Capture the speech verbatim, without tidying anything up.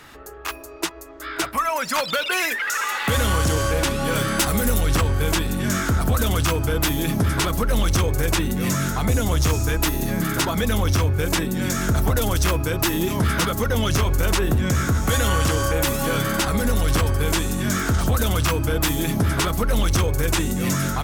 I put on with your baby. Put on with your baby, yeah. I'm in on with your baby. I put on with your baby. I put on with your baby. I'm in on with your baby. I'm in on with your baby. I put on with your baby. I put on with your baby. Put on with your baby, yeah. I'm in on with your baby. I put on with your baby. I put on with your baby.